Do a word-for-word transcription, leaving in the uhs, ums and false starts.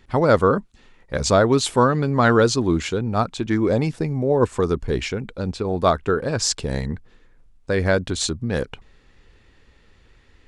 However, as I was firm in my resolution not to do anything more for the patient until Doctor S came, they had to submit.